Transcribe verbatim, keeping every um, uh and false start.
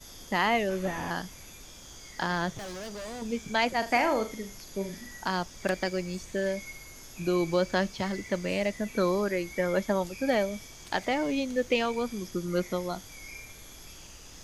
Cyrus, a, a Selena Gomez, mas até outras, tipo, a protagonista do Boa Sorte Charlie também era cantora, então eu gostava muito dela. Até hoje ainda tem algumas músicas no meu celular.